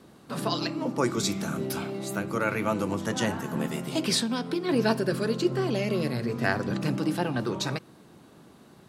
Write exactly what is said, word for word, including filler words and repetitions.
Folle. Non poi così tanto. Sta ancora arrivando molta gente, come vedi. È che sono appena arrivata da fuori città e l'aereo era in ritardo. Il tempo di fare una doccia.